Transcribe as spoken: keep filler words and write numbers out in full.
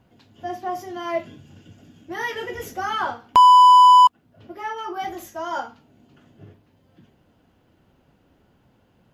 First person mode. Millie, look at the scar. Look how I wear the scar.